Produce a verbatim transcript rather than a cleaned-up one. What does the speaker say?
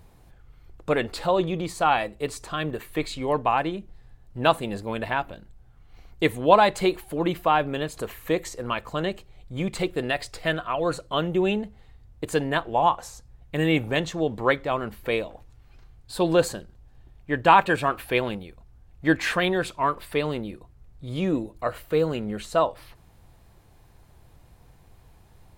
But until you decide it's time to fix your body, nothing is going to happen. If what I take forty-five minutes to fix in my clinic, you take the next ten hours undoing, it's a net loss and an eventual breakdown and fail. So listen, your doctors aren't failing you. Your trainers aren't failing you. You are failing yourself.